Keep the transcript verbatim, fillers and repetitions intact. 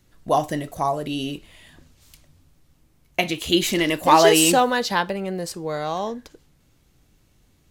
wealth inequality, education inequality. There's just so much happening in this world